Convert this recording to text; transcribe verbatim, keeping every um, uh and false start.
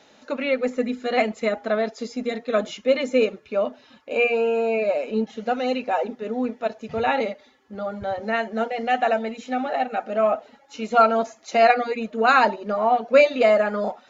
scoprire queste differenze attraverso i siti archeologici. Per esempio, eh, in Sud America, in Perù in particolare, non, non è nata la medicina moderna, però ci sono, c'erano i rituali, no? Quelli erano